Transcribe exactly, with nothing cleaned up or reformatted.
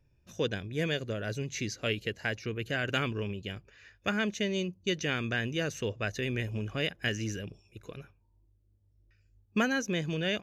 خودم یه مقدار از اون چیزهایی که تجربه کردم رو میگم و همچنین یه جمع‌بندی از صحبت‌های مهمون‌های عزیزمون میکنم. من از مهمونای